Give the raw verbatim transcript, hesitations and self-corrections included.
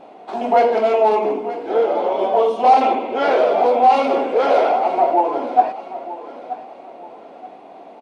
Igbo ekele m unu, Igbo zụanụ, Igbo mụọnụ, amakwa unu.